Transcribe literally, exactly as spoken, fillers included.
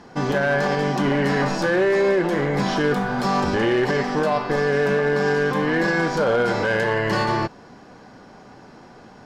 Yankee sailing ship, Davy Crockett is her name.